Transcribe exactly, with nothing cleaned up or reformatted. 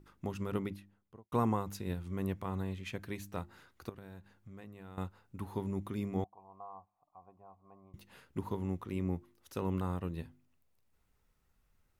Môžeme robiť proklamácie v mene Pána Ježiša Krista, ktoré menia duchovnú klímu okolo nás a vedia zmeniť duchovnú klímu v celom národe.